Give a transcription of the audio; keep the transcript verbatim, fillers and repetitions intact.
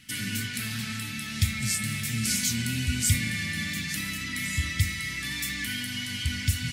His name is Jesus.